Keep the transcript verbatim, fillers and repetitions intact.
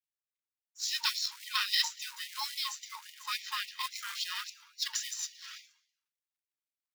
Ci-dessous la liste des non-listes des événements ultragères successifs.